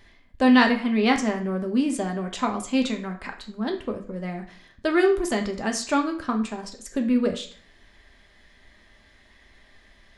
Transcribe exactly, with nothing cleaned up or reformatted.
Though neither Henrietta, nor Louisa, nor Charles Hayter, nor Captain Wentworth were there, the room presented as strong a contrast as could be wished